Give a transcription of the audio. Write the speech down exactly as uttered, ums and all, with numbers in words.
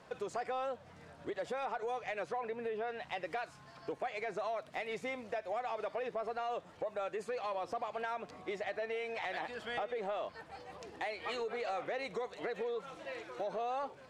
To cycle with a sheer hard work and a strong determination and the guts to fight against the odds. And it seems that one of the police personnel from the district of Sabah Menam is attending and helping her. And it will be a very grateful for her